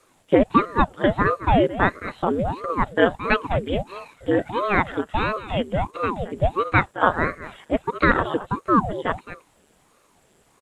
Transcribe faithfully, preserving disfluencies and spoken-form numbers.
Je tiens à présenter par son miniature maghrébine le riz africain et de la diaspora. Et pour la